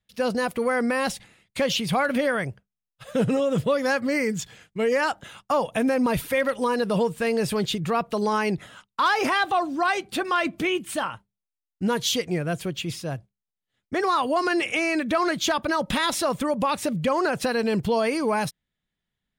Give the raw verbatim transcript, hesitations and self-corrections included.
She doesn't have to wear a mask because she's hard of hearing. I don't know what the fuck that means, but yeah. Oh, and then my favorite line of the whole thing is when she dropped the line, I have a right to my pizza. I'm not shitting you. That's what she said. Meanwhile, a woman in a donut shop in El Paso threw a box of donuts at an employee who asked,